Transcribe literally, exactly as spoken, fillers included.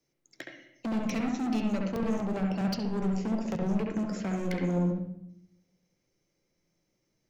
In den Kämpfen gegen Napoleon Bonaparte wurde Pflug verwundet und gefangen genommen.